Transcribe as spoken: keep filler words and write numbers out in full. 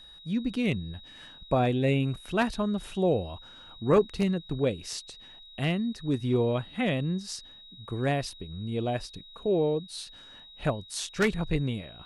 You begin by laying flat on the floor, roped in at the waist, and with your hands grasping the elastic cords held straight up in the air.